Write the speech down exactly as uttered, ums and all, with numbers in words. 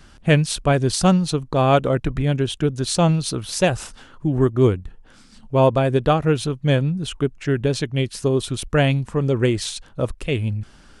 Hence, by the sons of God are to be understood the sons of Seth, who were good, while by the daughters of men the Scripture designates those who sprang from the race of Cain.